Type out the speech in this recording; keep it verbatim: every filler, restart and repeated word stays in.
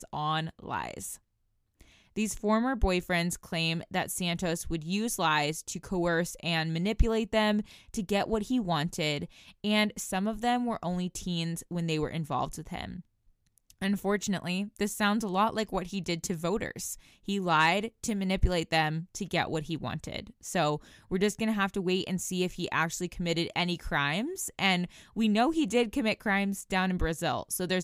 on lies. These former boyfriends claim that Santos would use lies to coerce and manipulate them to get what he wanted, and some of them were only teens when they were involved with him. Unfortunately, this sounds a lot like what he did to voters. He lied to manipulate them to get what he wanted. So we're just going to have to wait and see if he actually committed any crimes. And we know he did commit crimes down in Brazil. So there's